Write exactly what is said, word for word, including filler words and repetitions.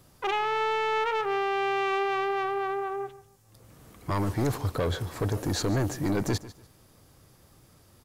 Waarom heb je hiervoor gekozen, voor dit instrument? En het is